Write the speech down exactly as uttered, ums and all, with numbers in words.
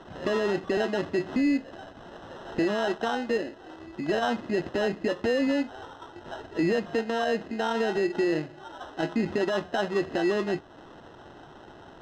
Solo les queremos decir, señor alcalde, gracias por este apoyo. Y este no es nada de que aquí se gastan los salones